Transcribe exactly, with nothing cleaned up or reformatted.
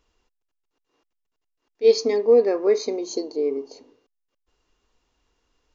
песня года восемьдесят девять